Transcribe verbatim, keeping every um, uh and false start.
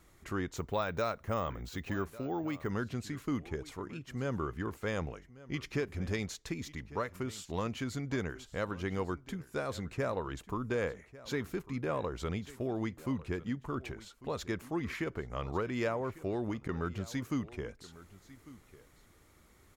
Patriot Supply dot com and secure four-week emergency food kits for each member of your family. Each kit contains tasty breakfasts, lunches, and dinners, averaging over two thousand calories per day. Save fifty dollars on each four-week food kit you purchase. Plus, get free shipping on Ready Hour four-week emergency food kits.